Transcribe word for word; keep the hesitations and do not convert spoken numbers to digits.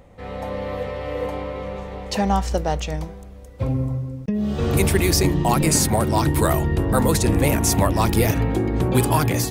Turn off the bedroom. Introducing August Smart Lock Pro, our most advanced smart lock yet. With August,